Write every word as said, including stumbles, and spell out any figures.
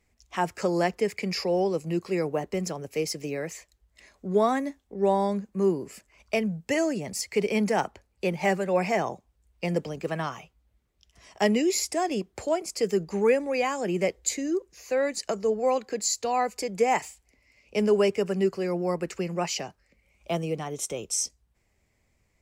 have collective control of nuclear weapons on the face of the earth? One wrong move, and billions could end up in heaven or hell in the blink of an eye. A new study points to the grim reality that two-thirds of the world could starve to death in the wake of a nuclear war between Russia and the United States.